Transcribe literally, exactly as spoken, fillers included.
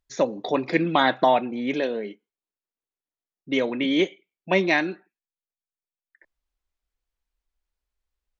ส่งคนขึ้นมาตอนนี้เลย เดี๋ยวนี้ ไม่งั้น